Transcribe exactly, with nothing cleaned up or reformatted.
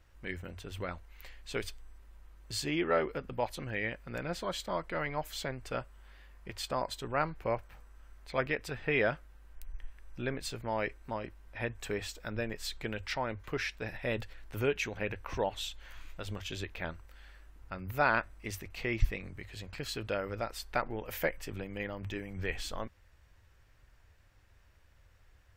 movement as well. So it's zero at the bottom here, and then as I start going off center, it starts to ramp up till I get to here, the limits of my my head twist, and then it's going to try and push the head, the virtual head, across as much as it can. And that is the key thing, because in Cliffs of Dover, that's that will effectively mean I'm doing this. I'm